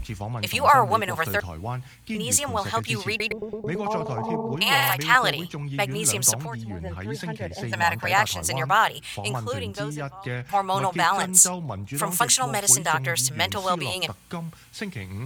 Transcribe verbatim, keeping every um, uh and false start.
If you are a woman over thirty, magnesium will help you read and vitality. Magnesium supports more than three hundred enzymatic reactions in your body, including those involving hormonal balance. From functional medicine doctors to mental well-being and